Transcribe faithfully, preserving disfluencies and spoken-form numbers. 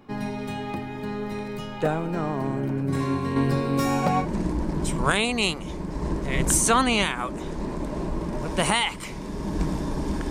down on me. It's raining and it's sunny out. What the heck?